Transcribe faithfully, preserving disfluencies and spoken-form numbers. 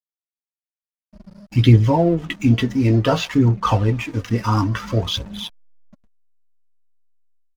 It evolved into the Industrial College of the Armed Forces.